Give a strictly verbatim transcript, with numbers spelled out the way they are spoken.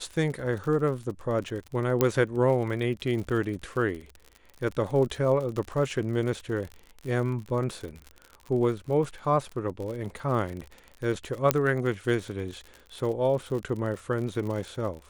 think I heard of the project when I was at Rome in eighteen thirty-three, at the hotel of the Prussian minister M. Bunsen, who was most hospitable and kind as to other English visitors, so also to my friends and myself.